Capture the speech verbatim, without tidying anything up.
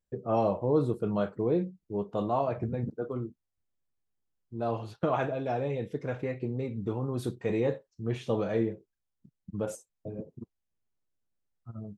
اه هوز في الميكروويف وتطلعه اكنك بتاكل. لا والله واحد قال لي عليها، هي الفكره فيها كميه دهون وسكريات مش طبيعيه. بس آه،